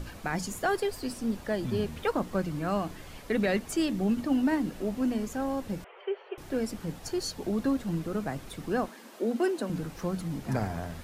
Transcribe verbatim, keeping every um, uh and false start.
맛이 써질 수 있으니까 이게 음. 필요가 없거든요. 그리고 멸치 몸통만 오븐에서 백칠십 도에서 백칠십오 도 정도로 맞추고요. 오 분 정도로 구워줍니다. 네.